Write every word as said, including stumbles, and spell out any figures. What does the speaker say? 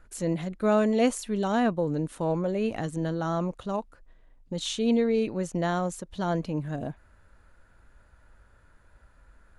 Ericsson had grown less reliable than formerly as an alarm clock. Machinery was now supplanting her.